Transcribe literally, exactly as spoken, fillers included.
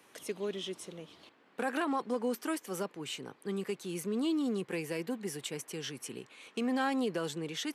категорий жителей. Программа благоустройства запущена, но никакие изменения не произойдут без участия жителей. Именно они должны решить,